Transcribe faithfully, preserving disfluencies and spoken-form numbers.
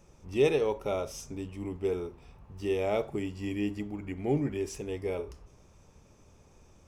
jeere Okas nde Diourbel jeeya koye jeereji ɓurɗi mawnude e Sénégal.